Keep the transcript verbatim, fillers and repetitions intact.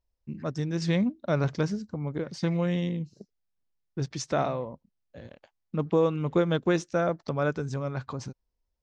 ¿Atiendes bien a las clases? Como que soy muy despistado. eh, no puedo, me, cue- me cuesta tomar atención a las cosas.